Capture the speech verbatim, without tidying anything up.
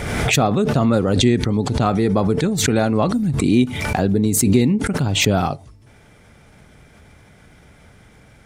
ශාව තම රජයේ ප්‍රමුඛතාවය බවට ඕස්ට්‍රේලියානු අගමැති ඇල්බනීසිගෙන් ප්‍රකාශයක්.